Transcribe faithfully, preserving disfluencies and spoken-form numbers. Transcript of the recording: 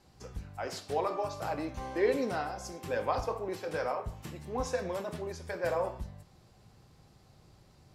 A escola gostaria que terminasse, levasse para a Polícia Federal e com uma semana a Polícia Federal